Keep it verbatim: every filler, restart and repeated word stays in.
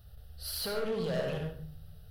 sörjer